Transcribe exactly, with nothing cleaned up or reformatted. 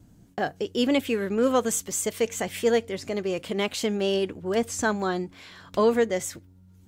uh, even if you remove all the specifics, I feel like there's going to be a connection made with someone over this